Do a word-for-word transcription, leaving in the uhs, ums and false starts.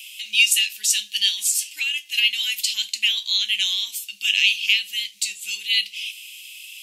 and use that for something else. This is a product that I know I've talked about on and off, but I haven't devoted